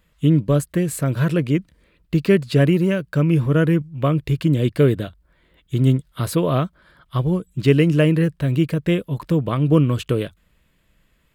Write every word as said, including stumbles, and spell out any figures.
ᱤᱧ ᱵᱟᱥᱛᱮ ᱥᱟᱸᱜᱷᱟᱨ ᱞᱟᱹᱜᱤᱫ ᱴᱤᱠᱤᱴ ᱡᱟᱹᱨᱤ ᱨᱮᱭᱟᱜ ᱠᱟᱹᱢᱤ ᱦᱚᱨᱟ ᱨᱮ ᱵᱟᱝ ᱴᱷᱤᱠᱤᱧ ᱟᱹᱭᱠᱟᱹᱣ ᱮᱫᱟ; ᱤᱧᱤᱧ ᱟᱥᱚᱜᱼᱟ ᱟᱵᱚ ᱡᱮᱞᱮᱧ ᱞᱟᱭᱤᱱ ᱨᱮ ᱛᱟᱸᱜᱤ ᱠᱟᱛᱮ ᱚᱠᱛᱚ ᱵᱟᱝ ᱵᱚᱱ ᱱᱚᱥᱴᱚᱭᱟ ᱾